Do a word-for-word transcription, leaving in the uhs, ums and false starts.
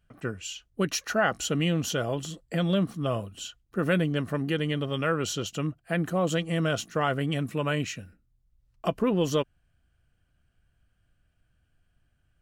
receptors, which traps immune cells and lymph nodes, preventing them from getting into the nervous system and causing M S-driving inflammation. Approvals of